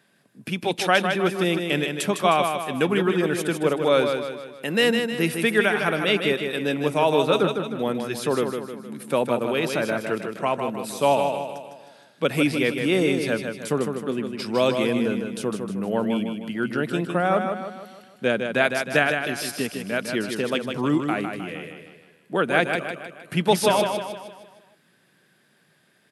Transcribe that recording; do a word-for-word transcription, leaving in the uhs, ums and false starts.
People, People tried, tried to do a thing, thing and it, and it took, took off, and nobody really understood what it was. And then they, they figured out how to make it, and then with all those other ones, they sort of fell by the wayside after the problem was solved. But hazy I P As have sort of really drug in the sort of normie beer drinking crowd. That that's, that is sticking. That's here to stay. Like Brut I P A. Where'd that go? People solved it.